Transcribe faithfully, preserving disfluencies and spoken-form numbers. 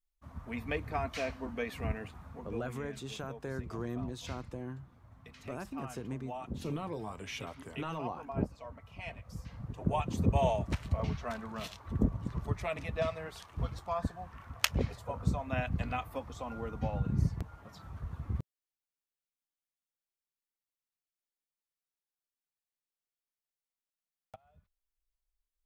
We've made contact. We're base runners. We're the leverage is shot there. Grim is shot there. But I think that's it. Maybe. So not a lot is shot there. Not a lot. It compromises our mechanics to watch the ball while we're trying to run. So if we're trying to get down there as quick as possible, let's focus on that and not focus on where the ball is.